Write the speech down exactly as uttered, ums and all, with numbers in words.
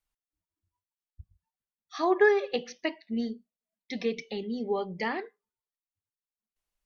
How do you expect me to get any work done?